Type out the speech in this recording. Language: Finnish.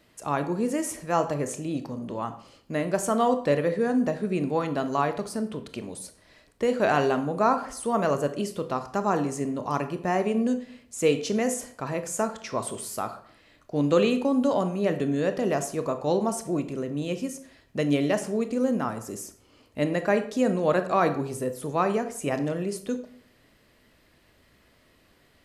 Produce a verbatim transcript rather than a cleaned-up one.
Aikuisis välttäisi liikuntua, näin sanoo Terveyden ja hyvinvoinnin laitoksen tutkimus. T H L:n mukaan suomalaiset istutaan tavallisinnu arkipäivinny seitsemäs kahdeksah juosussah. Kundoliikuntu on mieldy myöteläs joka kolmas vuitille miehis ja neljäs vuitille naisis. Ennen kaikkea nuoret aikuiset suvaijak säännöllisty